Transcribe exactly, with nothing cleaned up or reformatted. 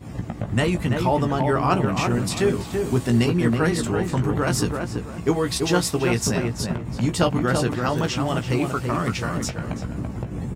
Now you can now call you can them call on your auto insurance, insurance too, with the Name Your Price tool from Progressive. Progressive. It works it just, works the, way just the way it sounds. You tell Progressive, you tell Progressive how much you want to pay for car insurance. insurance.